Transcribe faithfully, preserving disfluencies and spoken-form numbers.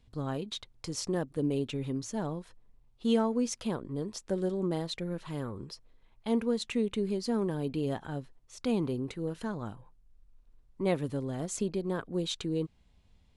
Obliged to snub the Major himself, he always countenanced the little master of hounds, and was true to his own idea of standing to a fellow. Nevertheless, he did not wish to in